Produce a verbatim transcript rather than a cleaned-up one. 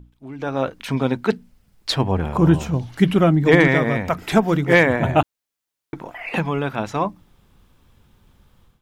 울다가 중간에 끝 쳐버려요. 그렇죠. 귀뚜라미가 네. 울다가 딱 튀어버리고. 네. 몰래 몰래 가서